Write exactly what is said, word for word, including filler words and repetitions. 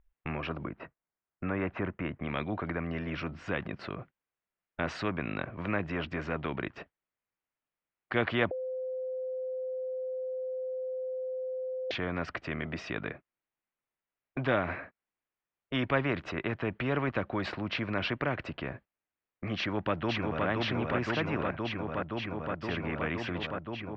Может быть. Но я терпеть не могу, когда мне лижут задницу. Особенно в надежде задобрить. Как я возвращаю нас к теме беседы. Да. И поверьте, это первый такой случай в нашей практике. Ничего подобного раньше не происходило. Сергей Борисович